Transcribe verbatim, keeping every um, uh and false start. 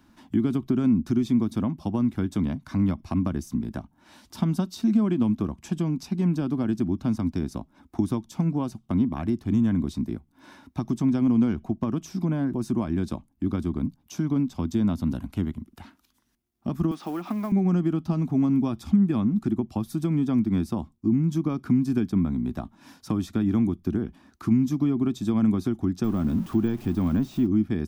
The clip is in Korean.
유가족들은 들으신 것처럼 법원 결정에 강력 반발했습니다. 참사 칠 개월이 넘도록 최종 책임자도 가리지 못한 상태에서 보석 청구와 석방이 말이 되느냐는 것인데요. 박 구청장은 오늘 곧바로 출근할 것으로 알려져 유가족은 출근 저지에 나선다는 계획입니다. 앞으로 서울 한강공원을 비롯한 공원과 천변 그리고 버스 정류장 등에서 음주가 금지될 전망입니다. 서울시가 이런 곳들을 금주구역으로 지정하는 것을 골자로 하는 조례 개정안을 시의회에